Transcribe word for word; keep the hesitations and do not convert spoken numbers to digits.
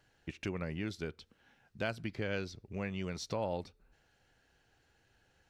H two when I used it. That's because when you installed